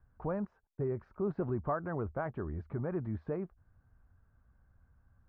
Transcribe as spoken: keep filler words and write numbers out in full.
Quince, they exclusively partner with factories committed to safe,